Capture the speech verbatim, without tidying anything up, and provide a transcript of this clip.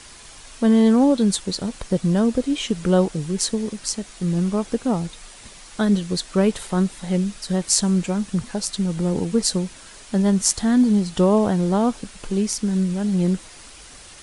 When an ordinance was up that nobody should blow a whistle except the member of the guard, and it was great fun for him to have some drunken customer blow a whistle and then stand in his door and laugh at the policeman running in,